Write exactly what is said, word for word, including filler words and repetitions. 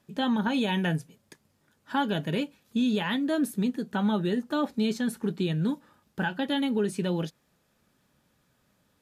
ಪಿತಾಮಹ Adam Smith. ಹಾಗಾದರೆ ಈ ಆಡಮ್ ಸ್ಮಿತ್ ತಮ್ಮ ವೆಲ್ತ್ ಆಫ್ ನೇಷನ್ಸ್ ಕೃತಿಯನ್ನು ಪ್ರಕಟಣೆಗೊಳಿಸಿದ ವರ್ಷ